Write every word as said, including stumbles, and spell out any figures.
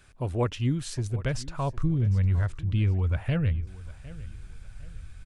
Of what use is the best harpoon when you have to deal with a herring?